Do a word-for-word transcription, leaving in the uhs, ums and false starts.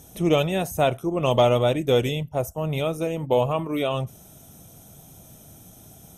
طولانی از سرکوب و نابرابری داریم، پس ما نیاز داریم با هم روی آن